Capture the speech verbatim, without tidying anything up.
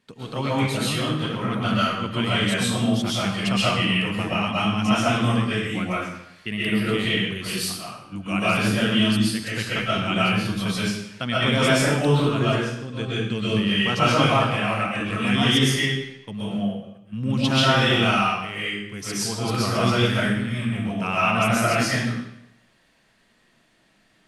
otra ubicación, te puedo recomendar localidades como Usaquén, Chapinero, Tupampa, más al norte igual. Tienen creo que pues, lugares de Airbnb espectaculares, entonces también puede ser otros lugares donde, donde vas a parte. Ahora, el problema ahí es que como mucha de la eh, pues, pues, cosas que vas a dejar en Bogotá van a estar al centro.